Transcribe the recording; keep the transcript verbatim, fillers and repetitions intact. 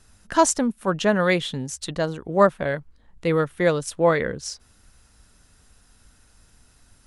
Accustomed for generations to desert warfare, they were fearless warriors.